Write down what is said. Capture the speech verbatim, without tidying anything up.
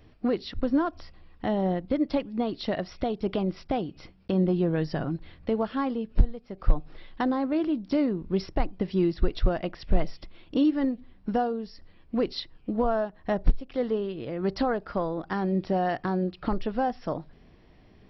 which was not, uh, didn't take the nature of state against state in the Eurozone. They were highly political. And I really do respect the views which were expressed, even those which were uh, particularly uh, rhetorical and, uh, and controversial.